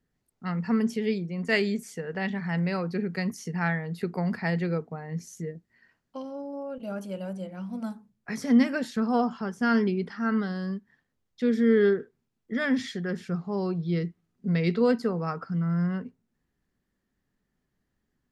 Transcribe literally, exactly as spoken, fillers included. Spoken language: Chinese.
嗯，他们其实已经在一起了，但是还没有就是跟其他人去公开这个关系。哦，了解了解。然后呢？而且那个时候好像离他们就是认识的时候也没多久吧，可能